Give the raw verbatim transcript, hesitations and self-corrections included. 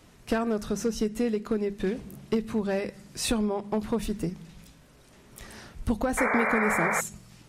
car notre société les connaît peu et pourrait sûrement en profiter. Pourquoi cette méconnaissance ?